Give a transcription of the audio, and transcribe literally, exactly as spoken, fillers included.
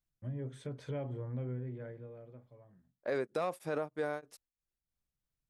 Ha, yoksa Trabzon'da böyle yaylalarda falan mı? Evet, daha ferah bir hayat